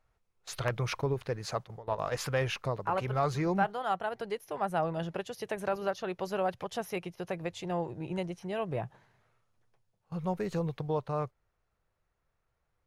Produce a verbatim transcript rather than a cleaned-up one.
strednú školu, vtedy sa to volala es vé ška, alebo ale gymnázium. Pardon, ale práve to detstvo ma zaujíma, že prečo ste tak zrazu začali pozorovať počasie, keď to tak väčšinou iné deti nerobia? No viete, ono to bolo tak,